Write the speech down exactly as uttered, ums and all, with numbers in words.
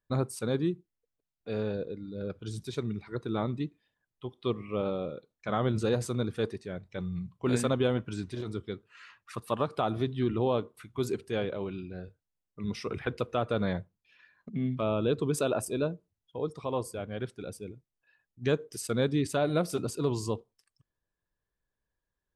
انها السنه دي البرزنتيشن من الحاجات اللي عندي. دكتور آه، كان عامل زيها السنه اللي فاتت، يعني كان كل سنه ايوه. بيعمل برزنتيشنز وكده. فاتفرجت على الفيديو اللي هو في الجزء بتاعي او ال- المشروع الحته بتاعتي انا يعني. امم. فلقيته بيسال اسئله، فقلت خلاص يعني عرفت الاسئله. جت السنه دي سال نفس الاسئله بالظبط.